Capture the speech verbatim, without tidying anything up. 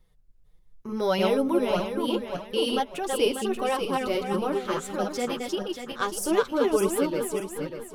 মই আৰু মোৰ পত্নীয়ে এইমাত্ৰ চেক ইন কৰা হোটেল ৰুমৰ সাজ-সজ্জা দেখি আচৰিত হৈ পৰিছিলোঁ।